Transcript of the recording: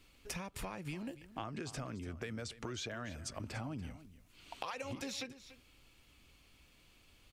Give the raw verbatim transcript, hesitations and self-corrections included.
top five unit? I'm just telling you, they missed Bruce Arians. I'm telling you. I don't disagree.